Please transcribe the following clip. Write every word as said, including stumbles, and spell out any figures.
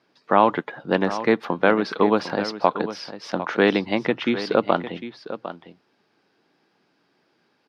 Sprouted, then escape from various oversized pockets, some trailing handkerchiefs or bunting.